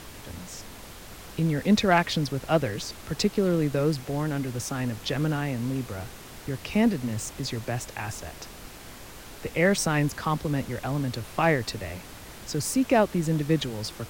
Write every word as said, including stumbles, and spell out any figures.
In your interactions with others, particularly those born under the sign of Gemini and Libra, your candidness is your best asset. The air signs complement your element of fire today, so seek out these individuals for